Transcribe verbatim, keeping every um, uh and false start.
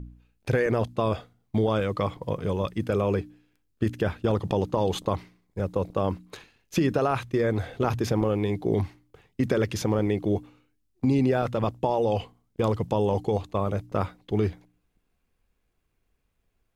treenauttaa mua, joka, jolla itsellä oli pitkä jalkapallotausta. Ja tota, siitä lähtien lähti semmoinen niin kuin, itsellekin semmoinen niin kuin niin jäätävä palo jalkapalloa kohtaan, että tuli